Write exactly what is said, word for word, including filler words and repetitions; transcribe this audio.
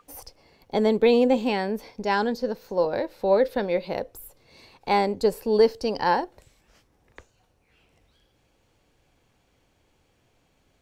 And then bringing the hands down into the floor, forward from your hips, and just lifting up.